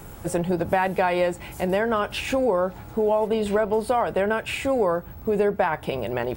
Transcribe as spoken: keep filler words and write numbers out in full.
and who the bad guy is, and they're not sure who all these rebels are. They're not sure who they're backing in many